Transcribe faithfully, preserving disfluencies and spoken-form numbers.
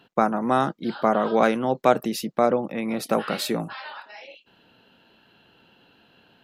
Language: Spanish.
Panamá y Paraguay no participaron en esta ocasión.